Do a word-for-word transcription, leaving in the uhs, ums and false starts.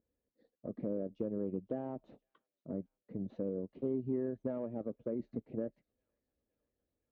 Okay, I've generated that. I can say okay here. Now I have a place to connect